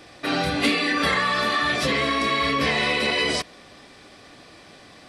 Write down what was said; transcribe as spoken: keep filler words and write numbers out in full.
Imagination.